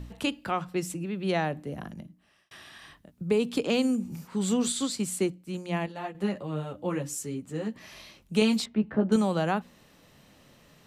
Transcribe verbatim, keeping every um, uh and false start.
Erkek kahvesi gibi bir yerdi yani. Belki en huzursuz hissettiğim yerlerde orasıydı. Genç bir kadın olarak